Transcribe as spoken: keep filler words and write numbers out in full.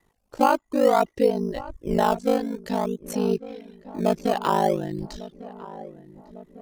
Clark grew up in Navan County, Mercer Island.